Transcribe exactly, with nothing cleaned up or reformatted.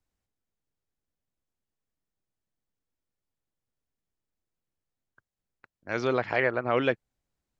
عايز اقول لك حاجه، اللي انا هقول لك